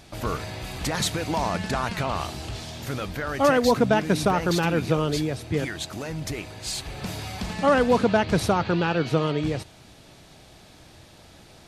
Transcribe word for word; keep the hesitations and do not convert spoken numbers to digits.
For Daspit Law dot com. For the Veritex All right, welcome back to Soccer Matters Studios. On E S P N. Here's Glenn Davis. All right, welcome back to Soccer Matters on E S P N.